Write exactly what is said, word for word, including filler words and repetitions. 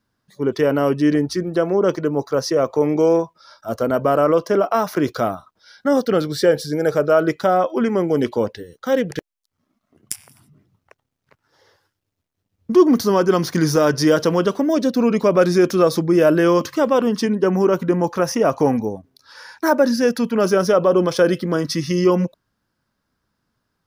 kuletea yanayojiri nchini Jamhuri ya Kidemokrasia ya Kongo hata na bara lote la Afrika. Na tunazigusia nchi zingine kadhalika ulimwenguni kote. Karibu. Ndugu mtazamaji na msikilizaji, acha moja kwa moja turudi kwa habari zetu za asubuhi ya leo, tukiwa bado nchini Jamhuri ya Kidemokrasia ya Kongo. Na habari zetu tunazianzia bado mashariki mwa nchi hiyo.